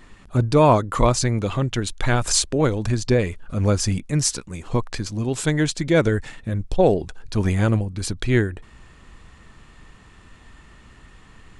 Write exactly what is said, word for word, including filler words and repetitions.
A dog crossing the hunter's path spoiled his day, unless he instantly hooked his little fingers together and pulled till the animal disappeared.